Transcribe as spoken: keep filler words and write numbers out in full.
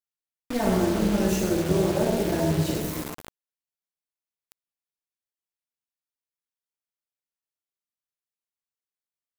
Yanına bunları şöyle doğrayarak ilerleyeceğiz.